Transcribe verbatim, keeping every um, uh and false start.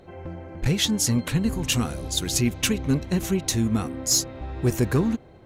Patients in clinical trials receive treatment every two months with the goal